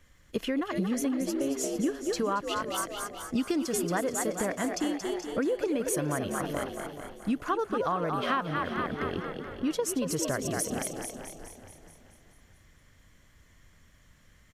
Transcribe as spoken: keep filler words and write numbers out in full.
If you're not using your space, you have two options. You can just let it sit there empty, or you can make some money off it. You probably already have an Airbnb. You just need to start using it.